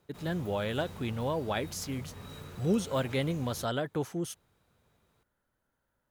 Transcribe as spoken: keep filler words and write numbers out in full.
इतल्यान voila quinoa white seeds, Mooz organic masala tofu